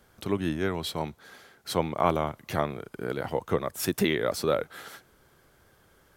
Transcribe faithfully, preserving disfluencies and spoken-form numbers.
antologier och som, som alla kan eller har kunnat citera. Så där.